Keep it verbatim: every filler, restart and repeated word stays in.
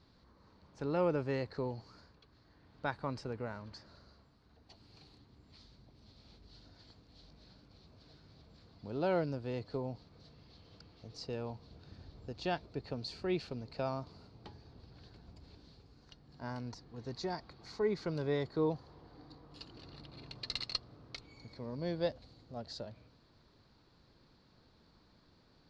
to lower the vehicle back onto the ground. We're lowering the vehicle until the jack becomes free from the car, and with the jack free from the vehicle we can remove it like so.